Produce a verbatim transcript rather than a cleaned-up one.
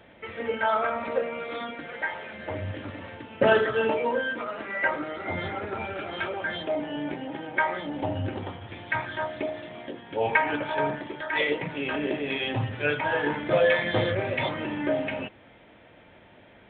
O